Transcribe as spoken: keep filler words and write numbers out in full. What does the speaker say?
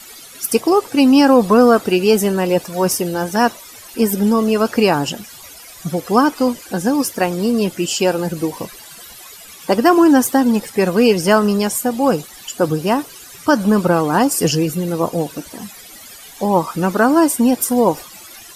Стекло, к примеру, было привезено лет восемь назад из Гномьего Кряжа в уплату за устранение пещерных духов. Тогда мой наставник впервые взял меня с собой, чтобы я поднабралась жизненного опыта. Ох, набралась, нет слов.